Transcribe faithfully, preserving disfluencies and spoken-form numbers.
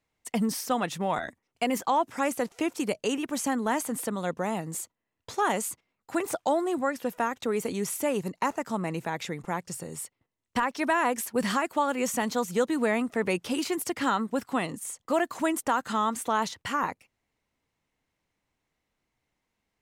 and so much more. And is all priced at fifty to eighty percent less than similar brands. Plus, Quince only works with factories that use safe and ethical manufacturing practices. Pack your bags with high-quality essentials you'll be wearing for vacations to come with Quince. Go to quince.com slash pack